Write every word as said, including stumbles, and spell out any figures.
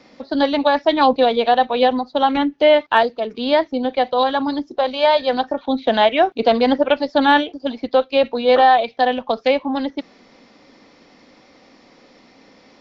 de lengua de señas, que va a llegar a apoyar no solamente a alcaldías, sino que a toda la municipalidad y a nuestros funcionarios. Y también ese profesional solicitó que pudiera estar en los consejos municipales